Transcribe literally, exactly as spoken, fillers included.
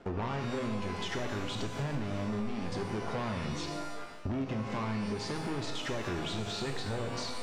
A wide range of strikers depending on the needs of the clients. We can find the simplest strikers of six volts.